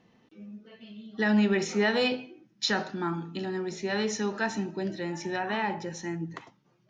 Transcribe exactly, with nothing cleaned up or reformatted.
La Universidad de Chapman y la Universidad de Soka se encuentran en ciudades adyacentes.